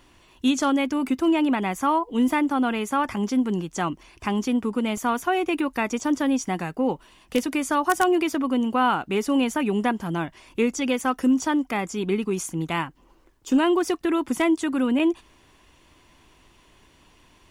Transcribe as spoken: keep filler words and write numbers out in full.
이전에도 교통량이 많아서 운산터널에서 당진분기점, 당진부근에서 서해대교까지 천천히 지나가고 계속해서 화성휴게소 부근과 매송에서 용담터널, 일찍에서 금천까지 밀리고 있습니다. 중앙고속도로 부산 쪽으로는